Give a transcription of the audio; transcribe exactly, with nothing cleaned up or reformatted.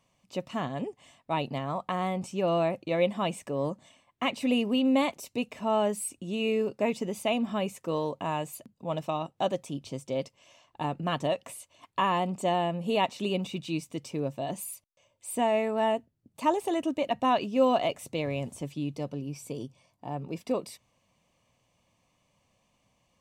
Japan right now, and you're you're in high school. Actually, we met because you go to the same high school as one of our other teachers did, uh, Maddox, and um, he actually introduced the two of us. So uh, tell us a little bit about your experience of U W C. Um, we've talked